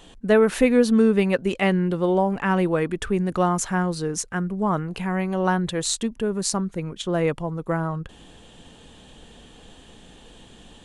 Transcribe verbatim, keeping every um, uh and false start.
There were figures moving at the end of a long alleyway between the glass houses, and one, carrying a lantern, stooped over something which lay upon the ground.